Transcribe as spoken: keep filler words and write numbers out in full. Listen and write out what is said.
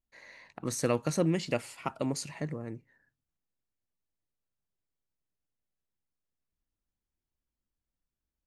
بس لو كسب ماشي، ده في حق مصر حلو يعني.